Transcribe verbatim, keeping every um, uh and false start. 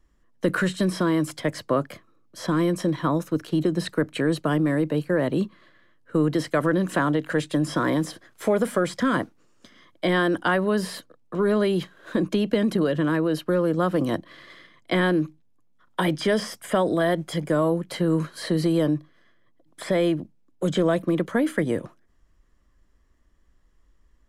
The Christian Science textbook, Science and Health with Key to the Scriptures by Mary Baker Eddy, who discovered and founded Christian Science for the first time. And I was really deep into it, and I was really loving it. And I just felt led to go to Susie and say, would you like me to pray for you?